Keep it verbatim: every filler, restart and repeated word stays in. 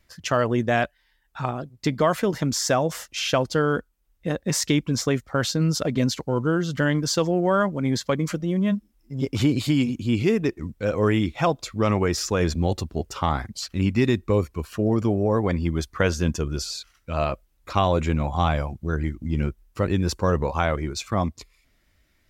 Charlie, that uh, did Garfield himself shelter escaped enslaved persons against orders during the Civil War when he was fighting for the Union? He he he hid uh, or he helped runaway slaves multiple times, and he did it both before the war when he was president of this uh, college in Ohio, where he you know from, in this part of Ohio he was from,